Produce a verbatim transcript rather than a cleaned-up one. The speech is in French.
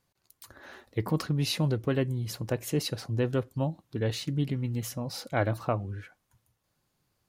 Les contributions de Polanyi sont axées sur son développement de la chimiluminescence à l'infrarouge.